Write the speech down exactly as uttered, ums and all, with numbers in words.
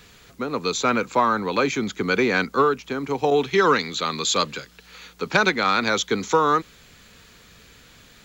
Of the Senate Foreign Relations Committee and urged him to hold hearings on the subject. The Pentagon has confirmed